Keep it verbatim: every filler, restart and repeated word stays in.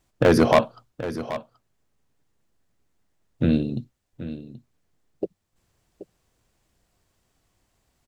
要一直晃，要一直晃。嗯嗯